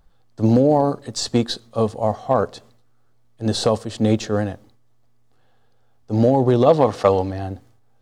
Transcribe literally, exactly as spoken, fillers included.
the more it speaks of our heart and the selfish nature in it. The more we love our fellow man,